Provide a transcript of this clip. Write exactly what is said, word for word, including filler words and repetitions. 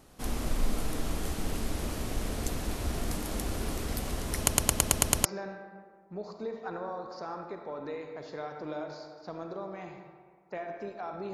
मुख्तलिफ अनवा अक़साम के पौधे, हशरातुल अर्ज़, समंदरों में तैरती आबी